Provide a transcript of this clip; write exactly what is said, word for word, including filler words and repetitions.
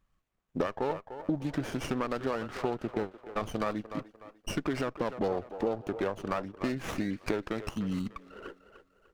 D'accord? Ou bien que ce, ce manager a une forte personnalité. Ce que j'entends par forte personnalité, c'est quelqu'un qui